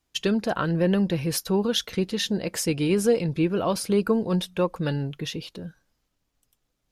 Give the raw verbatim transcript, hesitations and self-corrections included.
bestimmte Anwendung der historisch-kritischen Exegese in Bibelauslegung und Dogmengeschichte.